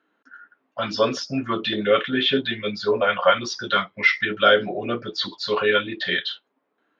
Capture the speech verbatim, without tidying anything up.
Ansonsten wird die nördliche Dimension ein reines Gedankenspiel bleiben, ohne Bezug zur Realität.